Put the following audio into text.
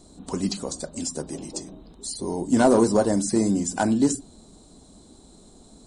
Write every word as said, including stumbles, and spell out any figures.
political st- instability. So, in other words, what I'm saying is, unless